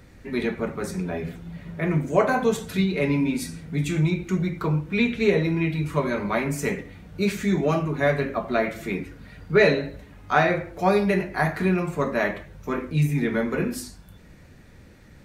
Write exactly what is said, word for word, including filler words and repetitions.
major purpose in life. And what are those three enemies which you need to be completely eliminating from your mindset if you want to have that applied faith? Well, I have coined an acronym for that, for easy remembrance.